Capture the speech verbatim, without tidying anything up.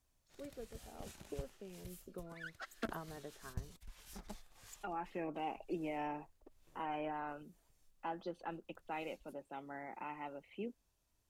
sleep with the child. Poor fans going um, at a time. Oh, I feel that. Yeah. I, um, I'm just, I'm excited for the summer. I have a few